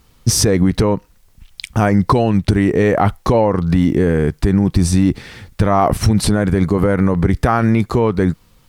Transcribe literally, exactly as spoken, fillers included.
in seguito a incontri e accordi eh, tenutisi tra funzionari del governo britannico, del